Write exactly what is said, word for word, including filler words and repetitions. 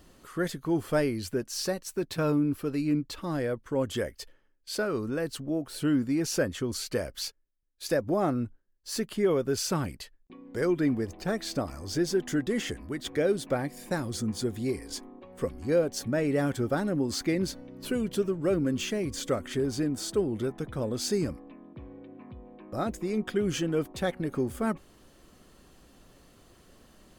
critical phase that sets the tone for the entire project. So let's walk through the essential steps. Step one. Secure the site. Building with textiles is a tradition which goes back thousands of years, from yurts made out of animal skins through to the Roman shade structures installed at the Colosseum. But the inclusion of technical fabric